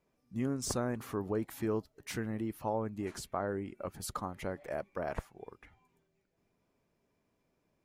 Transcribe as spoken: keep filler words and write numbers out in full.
Newland signed for Wakefield Trinity following the expiry of his contract at Bradford.